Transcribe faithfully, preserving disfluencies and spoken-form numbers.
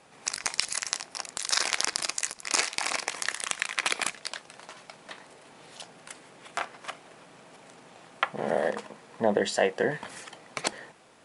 Alright, another scyther.